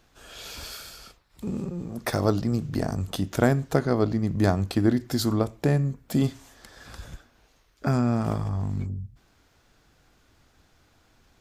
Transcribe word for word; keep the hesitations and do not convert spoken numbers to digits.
Mm, cavallini bianchi, trenta cavallini bianchi dritti sull'attenti. Ehm,